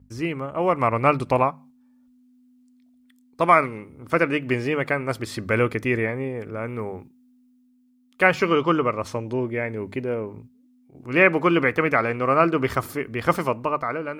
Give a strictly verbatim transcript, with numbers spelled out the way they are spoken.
بنزيما اول ما رونالدو طلع، طبعا الفتره ديك بنزيما كان الناس بتسب له كتير يعني، لانه كان شغله كله برا الصندوق يعني وكده، ولعبه كله بيعتمد على انه رونالدو بيخفف بيخفف الضغط عليه، لانه